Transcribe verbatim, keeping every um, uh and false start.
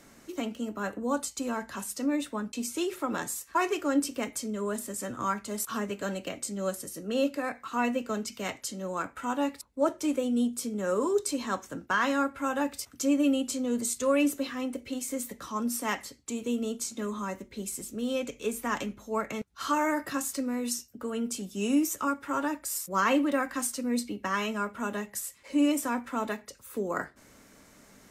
Thinking about what do our customers want to see from us? How are they going to get to know us as an artist? How are they going to get to know us as a maker? How are they going to get to know our product? What do they need to know to help them buy our product? Do they need to know the stories behind the pieces, the concept? Do they need to know how the piece is made? Is that important? How are our customers going to use our products? Why would our customers be buying our products? Who is our product for?